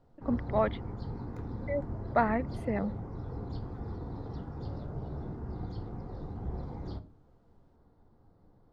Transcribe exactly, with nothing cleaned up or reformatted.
Como pode? Meu pai do céu.